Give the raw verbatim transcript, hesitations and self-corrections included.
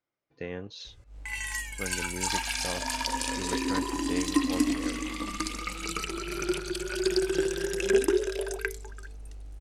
Dance. When the music stops, you return to being ordinary.